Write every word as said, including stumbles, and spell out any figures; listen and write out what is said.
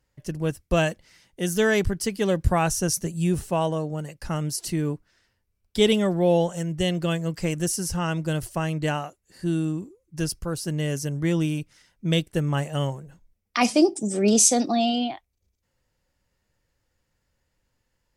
with, but is there a particular process that you follow when it comes to getting a role and then going, okay, this is how I'm going to find out who this person is and really make them my own? I think recently